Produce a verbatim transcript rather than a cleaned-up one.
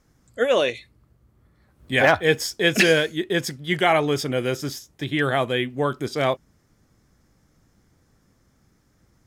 Really? Yeah, yeah. it's it's a it's you got to listen to this, this to hear how they work this out.